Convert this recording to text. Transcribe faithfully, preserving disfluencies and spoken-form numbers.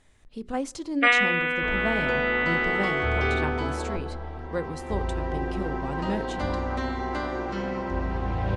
He placed it in the chamber of the purveyor, and the purveyor propped it up in the street, where it was thought to have been killed by the merchant.